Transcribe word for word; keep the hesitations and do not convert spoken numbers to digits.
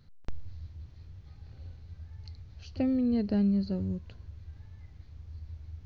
что меня даня зовут